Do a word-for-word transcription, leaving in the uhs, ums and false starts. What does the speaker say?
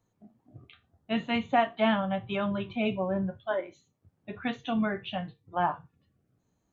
As they sat down at the only table in the place, the crystal merchant laughed.